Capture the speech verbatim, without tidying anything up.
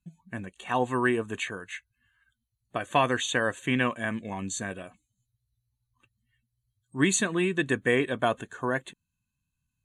and the Calvary of the Church by Father Serafino M. Lanzetta. Recently, the debate about the correct